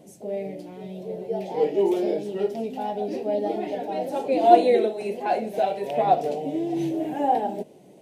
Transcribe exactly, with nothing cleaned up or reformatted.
Square nine, and then you add this, you get twenty-five, and you square that, and you get five. Talking all year, Louise, how you solve this problem. Uh,